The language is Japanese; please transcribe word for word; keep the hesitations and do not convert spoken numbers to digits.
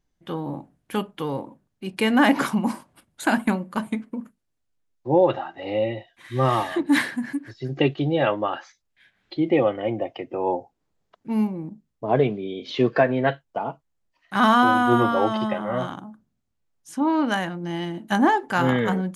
と、ちょっといけないかも。さん、よんかいも。そうだね。まあ、個人的にはまあ、好きではないんだけど、うん。まあ、ある意味習慣になった部分が大きいかな。ああ、そうだよね。あ、なんうか、あの、ん。